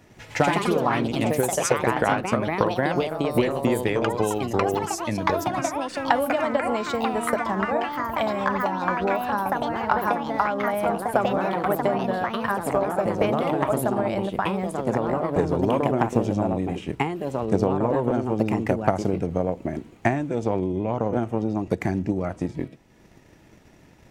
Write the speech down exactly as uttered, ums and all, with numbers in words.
Trying to align the interests of the grads in the program with the available roles in the business. I will get my designation this September, and uh, we'll have, I'll, have I'll land somewhere within the past roles that I've been in, or somewhere in the finance department. There's a lot of emphasis on leadership, and there's a lot of emphasis on capacity development, and there's a lot of emphasis on the can-do attitude.